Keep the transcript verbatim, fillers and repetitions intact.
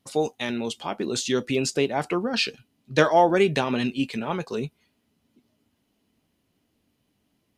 powerful and most populous European state after Russia. They're already dominant economically.